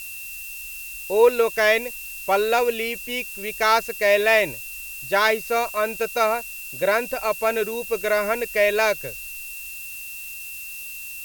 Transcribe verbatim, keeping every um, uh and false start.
ओ लोकनि पल्लव लिपिक विकास कयलनि, जाहिसँ अन्ततः ग्रन्थ अपन रूप ग्रहण कयलक।